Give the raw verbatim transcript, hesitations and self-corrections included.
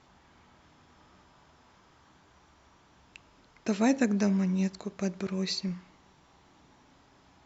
давай тогда монетку подбросим